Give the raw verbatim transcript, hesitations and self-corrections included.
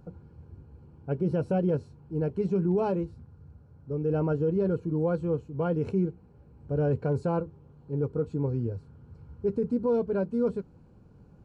aquellas áreas, en aquellos lugares donde la mayoría de los uruguayos va a elegir para descansar en los próximos días. Este tipo de operativos